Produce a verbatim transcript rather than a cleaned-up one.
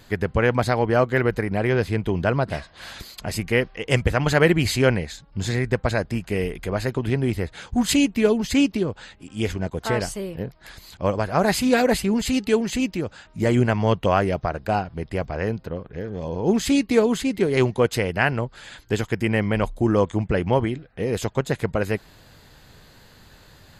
que te pones más agobiado que el veterinario de ciento uno dálmatas. Así que empezamos a ver visiones. No sé si te pasa a ti, que, que vas a ir conduciendo y dices, un sitio, un sitio, y, y es una cochera. Ah, sí. ¿eh? Ahora sí, ahora sí, un sitio, un sitio, y hay una moto ahí aparcada, metida para adentro. ¿eh? Un sitio, un sitio, y hay un coche enano, de esos que tienen menos culo que un Playmobil, ¿eh? de esos coches que parece